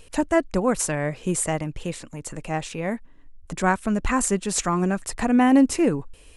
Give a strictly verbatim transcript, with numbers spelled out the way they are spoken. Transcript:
"Shut that door, sir," he said impatiently to the cashier. "The draft from the passage is strong enough to cut a man in two."